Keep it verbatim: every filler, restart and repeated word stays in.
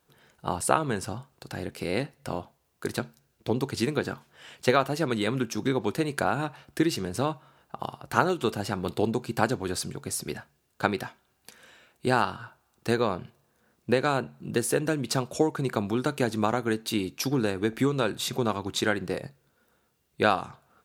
어, 쌓으면서 또 다 이렇게 더 그렇죠? 돈독해지는 거죠. 제가 다시 한번 예문들 쭉 읽어볼 테니까 들으시면서 어, 단어도 다시 한번 돈독히 다져보셨으면 좋겠습니다. 갑니다. 야, 대건, 내가 내 샌들 밑창 코르크니까 물 닿게 하지 마라 그랬지. 죽을래. 왜 비 온 날 신고 나가고 지랄인데. 야,